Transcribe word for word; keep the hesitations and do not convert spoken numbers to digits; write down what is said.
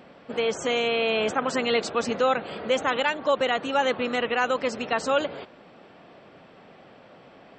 Estamos en el expositor de esta gran cooperativa de primer grado que es Vicasol.